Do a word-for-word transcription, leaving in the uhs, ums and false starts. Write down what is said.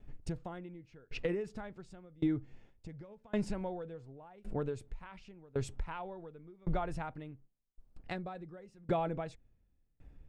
to find a new church. It is time for some of you to go find somewhere where there's life, where there's passion, where there's power, where the move of God is happening. And by the grace of God and by